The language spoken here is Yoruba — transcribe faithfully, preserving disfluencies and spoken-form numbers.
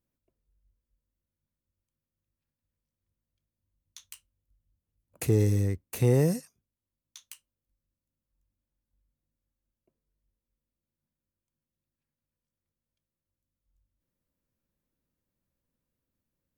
keke,